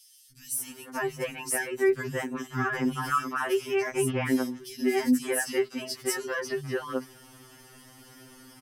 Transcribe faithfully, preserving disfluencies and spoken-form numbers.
Proceeding by saving seventy-three percent with products on body care and candles. Then get a fifteen percent budget deal.